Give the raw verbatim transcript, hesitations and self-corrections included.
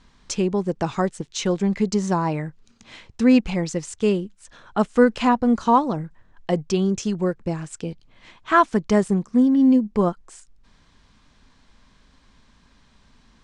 table that the hearts of children could desire, three pairs of skates, a fur cap and collar, a dainty work basket, half a dozen gleaming new books.